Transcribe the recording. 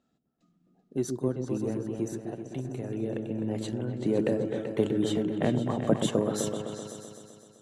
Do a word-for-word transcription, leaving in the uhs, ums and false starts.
Scott began his acting career in national theatre, television, and puppet shows.